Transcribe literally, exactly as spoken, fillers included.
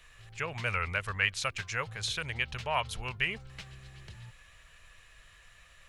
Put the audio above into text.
Joe Miller never made such a joke as sending it to Bob's will be.